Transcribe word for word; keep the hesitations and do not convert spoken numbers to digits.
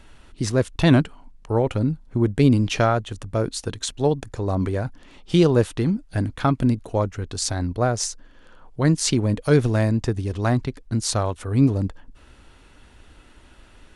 His lieutenant, Broughton, who had been in charge of the boats that explored the Columbia, here left him and accompanied Quadra to San Blas, whence he went overland to the Atlantic and sailed for England.